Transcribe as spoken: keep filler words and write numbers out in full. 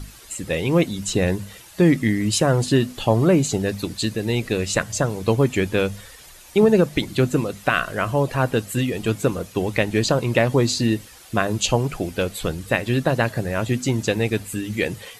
思的，因为以前对于像是同类型的组织的那个想象，我都会觉得因为那个饼就这么大，然后它的资源就这么多，感觉上应该会是蛮冲突的存在，就是大家可能要去竞争那个资源，